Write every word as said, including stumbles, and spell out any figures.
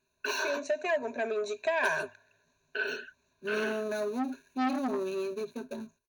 Sim, você tem algum pra me indicar? É, algum filme, deixa eu pensar.